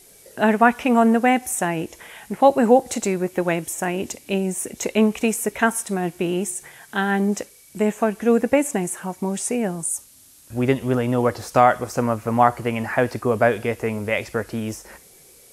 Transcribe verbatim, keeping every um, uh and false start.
are working on the website. And what we hope to do with the website is to increase the customer base and therefore grow the business, have more sales. We didn't really know where to start with some of the marketing and how to go about getting the expertise.